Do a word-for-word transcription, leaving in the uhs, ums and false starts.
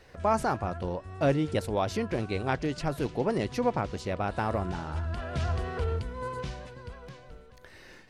巴桑파도 어리 계속 워싱턴게 nga주 차수 고번에 주바파도 셰바 따로나